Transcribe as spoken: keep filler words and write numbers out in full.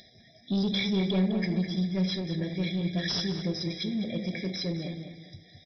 Il écrit également que l'utilisation de matériel d'archives dans ce film est exceptionnelle.